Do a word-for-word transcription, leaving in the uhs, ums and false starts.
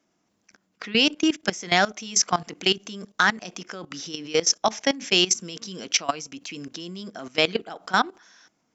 Creative personalities contemplating unethical behaviours often face making a choice between gaining a valued outcome